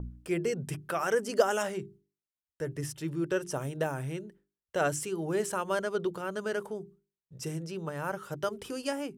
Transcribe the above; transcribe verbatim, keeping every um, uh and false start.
केॾे धिकार जी ॻाल्हि आहे त डिस्ट्रीब्यूटर चाहींदा आहिनि त असीं उहे सामान बि दुकान में रखूं, जंहिं जी मयार ख़तम थी वई आहे।